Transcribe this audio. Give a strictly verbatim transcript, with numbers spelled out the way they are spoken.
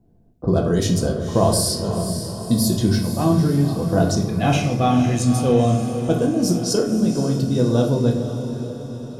collaborations across um, institutional boundaries, or perhaps even national boundaries and so on. But then there's certainly going to be a level that